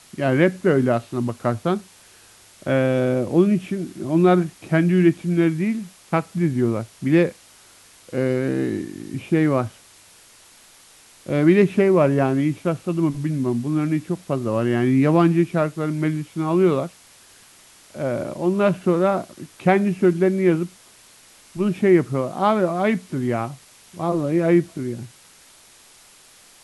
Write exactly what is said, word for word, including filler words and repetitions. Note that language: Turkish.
Yani rap de öyle aslına bakarsan. Ee, onun için onlar kendi üretimleri değil, taklit ediyorlar. Bir de ee, şey var. Ee, bir de şey var yani hiç rastladı mı bilmiyorum. Bunların çok fazla var. Yani yabancı şarkıların melodisini alıyorlar. Ee, ondan sonra kendi sözlerini yazıp bunu şey yapıyorlar. Abi ayıptır ya. Vallahi ayıptır ya.